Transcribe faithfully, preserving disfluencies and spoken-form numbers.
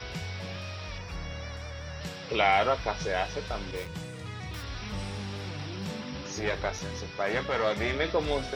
Claro, acá se hace también. Sí, acá se hace paella, pero dime cómo